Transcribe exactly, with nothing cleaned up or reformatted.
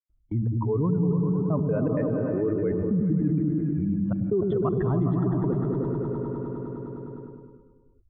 இந்த கொரோனாவால ஒரு வழி சந்தோஷமா காலேஜுக்கு